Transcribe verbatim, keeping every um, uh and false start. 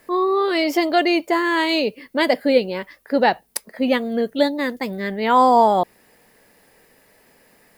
โอ๊ย ฉันก็ดีใจ ไม่ แต่คืออย่างเงี้ย คือแบบ คือยังนึกเรื่องงานแต่งงานไม่ออก